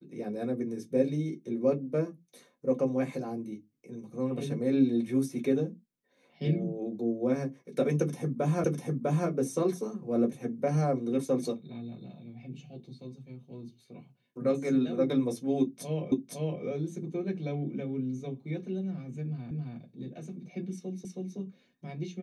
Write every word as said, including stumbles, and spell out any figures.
يعني انا بالنسبه لي الوجبه رقم واحد عندي المكرونه حلو. بشاميل الجوسي كده، حلو. وجواها. طب انت بتحبها انت بتحبها بالصلصه ولا بتحبها من غير صلصه؟ لا لا لا، انا ما بحبش احط صلصه فيها خالص بصراحه. بس راجل لو، راجل مظبوط. اه اه لسه كنت اقول لك، لو لو الذوقيات اللي انا عازمها للاسف بتحب الصلصه، صلصه ما عنديش